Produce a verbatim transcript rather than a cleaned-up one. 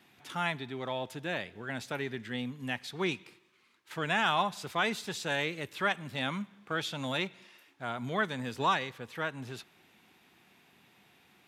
time to do it all today. We're going to study the dream next week. For now, suffice to say, it threatened him personally, uh, more than his life. It threatened his